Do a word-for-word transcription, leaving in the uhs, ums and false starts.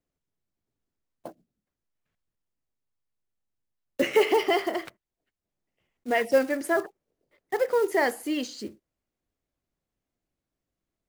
Mas foi um filme, sabe sabe quando você assiste